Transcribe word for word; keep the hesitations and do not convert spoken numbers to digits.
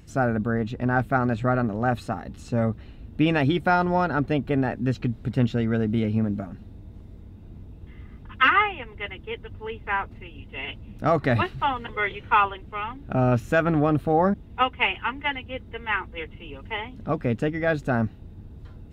side of the bridge, and I found this right on the left side. So being that he found one, I'm thinking that this could potentially really be a human bone. I am going to get the police out to you, Jack. Okay. What phone number are you calling from? Uh, seven one four. Okay, I'm going to get them out there to you, okay? Okay, take your guys' time.